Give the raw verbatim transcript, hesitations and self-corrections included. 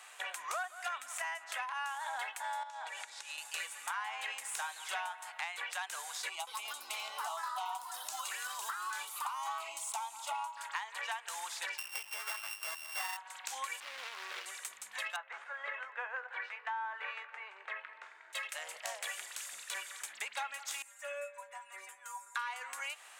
Run come Sandra, she is my Sandra, and I know she a feel me lover. My Sandra, and I know she take care of me. Got this little girl, she not leave me. Hey, hey. Because me treat her good and she look Irish.